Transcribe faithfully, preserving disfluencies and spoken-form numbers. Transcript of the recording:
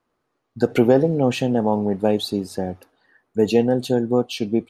The prevailing notion among midwives is that vaginal childbirth should be